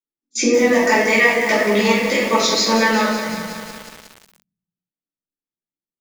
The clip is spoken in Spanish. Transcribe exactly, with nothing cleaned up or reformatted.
Sigue la caldera de Taburiente por su zona norte.